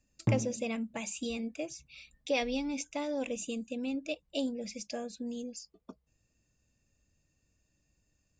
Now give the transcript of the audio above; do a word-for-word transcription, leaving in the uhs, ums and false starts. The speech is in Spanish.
casos eran pacientes que habían estado recientemente en los Estados Unidos.